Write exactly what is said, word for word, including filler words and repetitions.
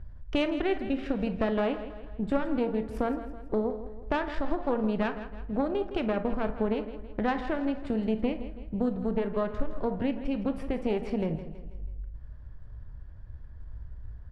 Cambridge বিশ্ববিদ্যালয়ে জন Davidson ও তার সহকর্মীরা গণিতকে ব্যবহার করে রাসায়নিক চুল্লিতে বুদবুদের গঠন ও বৃদ্ধি বুঝতে চেয়েছিলেন।